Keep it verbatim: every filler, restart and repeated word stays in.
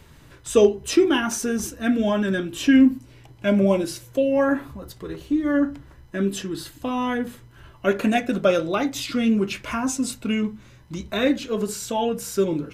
So two masses, M one and M two. M one is four, let's put it here. M two is five, are connected by a light string which passes through the edge of a solid cylinder.